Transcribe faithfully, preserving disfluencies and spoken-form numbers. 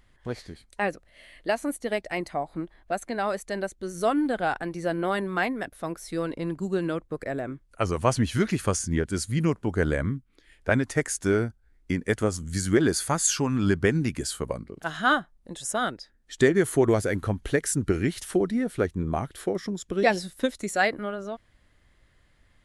Richtig. Also, lass uns direkt eintauchen. Was genau ist denn das Besondere an dieser neuen Mindmap-Funktion in Google Notebook L M? Also, was mich wirklich fasziniert, ist, wie Notebook L M deine Texte in etwas Visuelles, fast schon Lebendiges verwandelt. Aha, interessant. Stell dir vor, du hast einen komplexen Bericht vor dir, vielleicht einen Marktforschungsbericht. Ja, das sind fünfzig Seiten oder so.